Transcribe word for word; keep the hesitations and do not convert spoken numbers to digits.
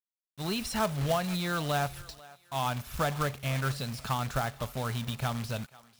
The Leafs have one year left on Frederik Andersen's contract before he becomes an